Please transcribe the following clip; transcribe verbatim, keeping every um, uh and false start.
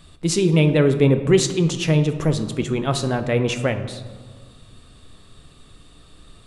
This evening there has been a brisk interchange of presents between us and our Danish friends.